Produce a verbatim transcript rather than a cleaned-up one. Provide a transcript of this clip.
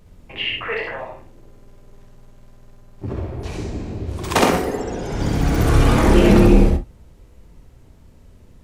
Critical.